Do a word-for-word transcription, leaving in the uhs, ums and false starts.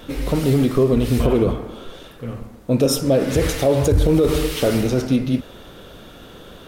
kommt nicht um die Kurve, nicht im ja. Korridor. Genau. Und das mal sechstausendsechshundert Scheiben. Das heißt, die, die